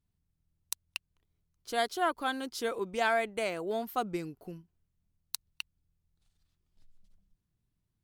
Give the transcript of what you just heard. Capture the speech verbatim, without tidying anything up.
Kyerɛkyerɛ kwan no kyerɛ obiara dɛ wɔmfa benkum.